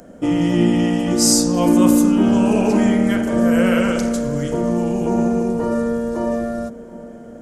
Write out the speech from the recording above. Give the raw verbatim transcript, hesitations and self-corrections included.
Peace of the flowing air to you.